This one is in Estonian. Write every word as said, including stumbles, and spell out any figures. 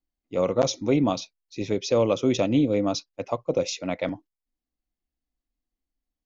Ja orgasm võimas, siis võib see olla suisa nii võimas, et hakkad asju nägema.